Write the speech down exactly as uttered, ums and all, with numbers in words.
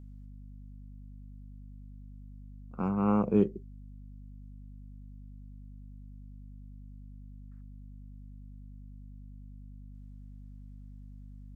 Ah, eh,